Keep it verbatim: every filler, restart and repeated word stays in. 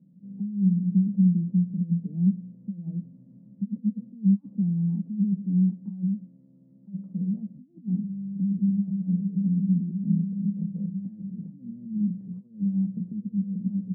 I mean, that can be considered dance. So like, you could just be walking and that can be seen as a choreographed movement. And how fun is it? And you can do anything. That's what, as you're coming in to choreograph, it's a little bit like